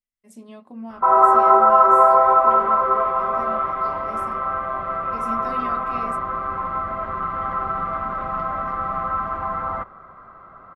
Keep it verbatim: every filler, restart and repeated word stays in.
enseñó como a apreciar más todo lo proveniente de la naturaleza, que siento yo que es